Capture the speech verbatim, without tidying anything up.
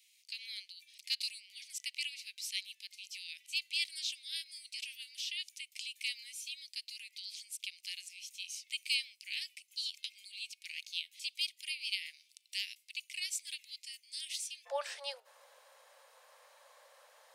команду, которую можно скопировать в описании под видео. Теперь нажимаем и удерживаем Shift и кликаем на Сима, который должен с кем-то развестись. Тыкаем брак и обнулить браки. Теперь проверяем. Да, прекрасно работает наш Сим. Больше не...